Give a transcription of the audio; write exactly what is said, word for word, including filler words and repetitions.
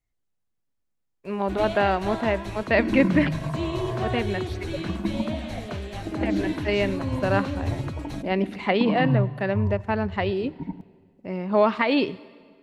الموضوع ده متعب متعب جدا. متعب نفسيا، متعب نفسيا بصراحة يعني. يعني في الحقيقة لو الكلام ده فعلا حقيقي، آه، هو حقيقي.